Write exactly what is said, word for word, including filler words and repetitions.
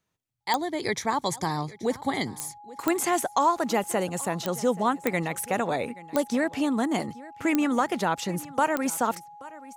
Elevate your travel style with Quince. Quince has all the jet-setting essentials you'll want for your next getaway, like European linen, premium luggage options, buttery soft